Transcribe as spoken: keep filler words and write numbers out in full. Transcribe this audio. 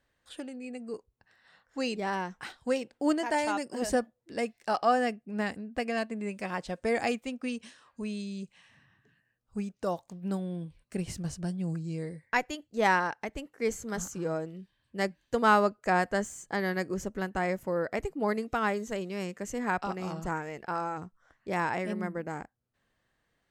Actually, hindi nag wait. Yeah. Wait. Una catch tayo up. Nag-usap, like, oo, nag, na, tagal natin din kakatch up. Pero I think we, we, we talked nung Christmas ba, New Year? I think, yeah. I think Christmas uh-huh. yun. Nagtumawag ka, tas, ano, nag-usap lang tayo for, I think morning pa nga yun sa inyo eh. Kasi hapon uh-uh. na yun sa amin. Uh, yeah, I remember And, that.